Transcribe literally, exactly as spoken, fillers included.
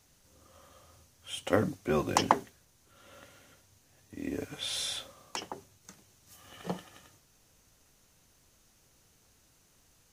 Start building. Yes.